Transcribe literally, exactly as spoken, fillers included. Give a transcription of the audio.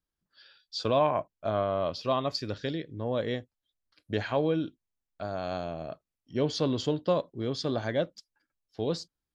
صراع آه صراع نفسي داخلي، ان هو ايه، بيحاول آه يوصل لسلطة ويوصل لحاجات في وسط